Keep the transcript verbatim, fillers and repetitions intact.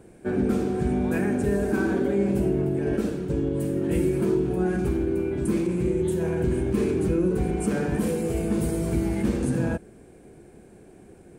แม้จะอาจไม่กันในวันที่เธอไม่ทุกข์ใจ